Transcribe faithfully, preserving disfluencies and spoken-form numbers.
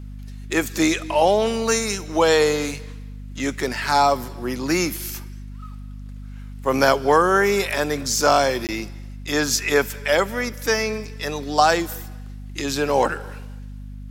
If the only way you can have relief from that worry and anxiety is if everything in life is in order,